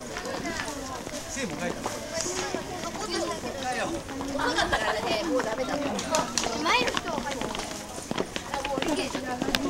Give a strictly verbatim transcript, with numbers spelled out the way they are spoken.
背も書いたの。だよ。遅かったからね、もうダメだった。前の人は書いてない。もういけちゃった。